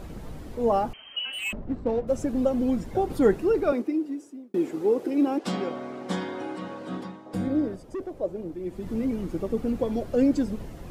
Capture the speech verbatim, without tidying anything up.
Lá e Sol da segunda música. Pô, professor, que legal, entendi sim, bicho. Vou treinar aqui, ó. Menino, isso que você tá fazendo não tem efeito nenhum. Você tá tocando com a mão antes do...